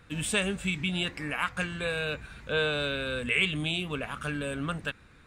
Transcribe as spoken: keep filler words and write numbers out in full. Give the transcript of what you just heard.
يساهم في بنية العقل العلمي والعقل المنطقي.